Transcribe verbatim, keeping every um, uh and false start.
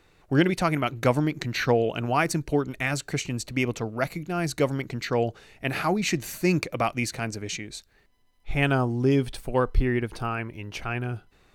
We're going to be talking about government control and why it's important as Christians to be able to recognize government control and how we should think about these kinds of issues. Hannah lived for a period of time in China.